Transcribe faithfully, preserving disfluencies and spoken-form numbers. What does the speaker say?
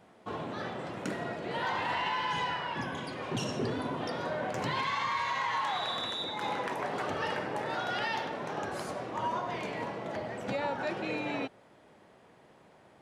Yeah, Becky.